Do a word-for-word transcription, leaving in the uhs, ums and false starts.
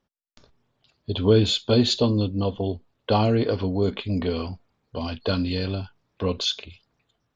It was based on the novel "Diary of a Working Girl" by Daniella Brodsky.